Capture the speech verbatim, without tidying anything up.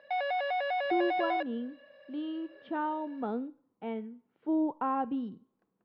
Su Guaning, Lee Chiaw Meng and Foo Ah Bee